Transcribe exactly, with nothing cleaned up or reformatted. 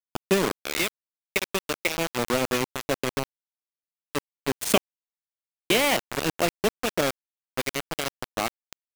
Yeah, it's like,